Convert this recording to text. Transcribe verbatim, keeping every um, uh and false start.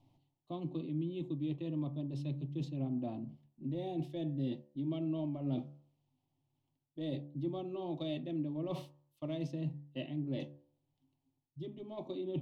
kanko e miñi ko biyeteeɗo Mapenda Seck Thiosi Ramdan nden fedde yimanno balak ɓe jimanno ko e ɗemde wolof français e anglais jibdi mo ko ina